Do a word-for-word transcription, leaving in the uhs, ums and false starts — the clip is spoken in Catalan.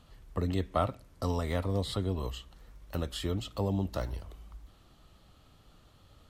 Prengué part en la Guerra dels Segadors, en accions a la muntanya.